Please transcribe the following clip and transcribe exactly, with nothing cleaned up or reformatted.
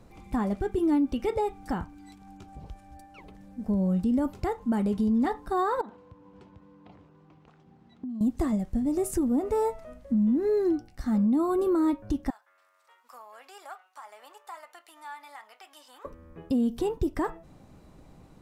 තලප පිඟන් ටික දැක්කා. ගෝල්ඩිලොක්ටත් බඩගින්නක් ආවා. මේ තලපවල සුවඳ ම්ම් කන්න ඕනි මාත් ටිකක්. ගෝල්ඩිලොක් පළවෙනි තලප පිඟාන ළඟට ගිහින් ඒකෙන් ටිකක්